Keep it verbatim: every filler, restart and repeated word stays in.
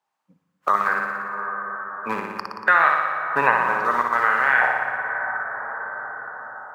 ตอนนั้นอืมก็ในหนังมันมันประมาณว่า